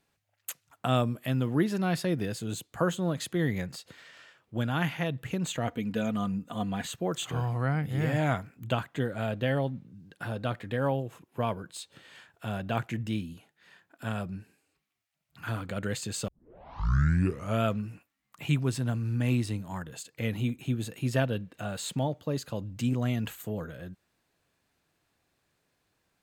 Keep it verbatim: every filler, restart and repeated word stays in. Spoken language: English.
Um, and the reason I say this is personal experience. When I had pinstriping done on, on my Sportster, all right, yeah, yeah Doctor Uh, Daryl, uh, Doctor Daryl Roberts, uh, Doctor D, um, oh, God rest his soul. Um, he was an amazing artist, and he he was he's at a, a small place called D-Land, Florida.